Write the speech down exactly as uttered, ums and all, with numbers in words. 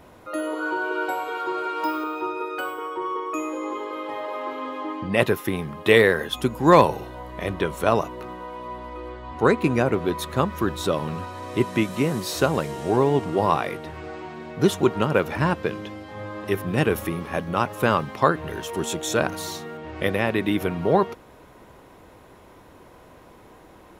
Netafim dares to grow and develop. Breaking out of its comfort zone, it begins selling worldwide. This would not have happened if Netafim had not found partners for success and added even more